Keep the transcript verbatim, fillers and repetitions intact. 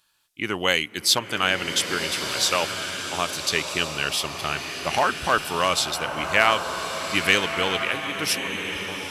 Either way, it's something I haven't experienced for myself. I'll have to take him there sometime. The hard part for us is that we have the availability. There's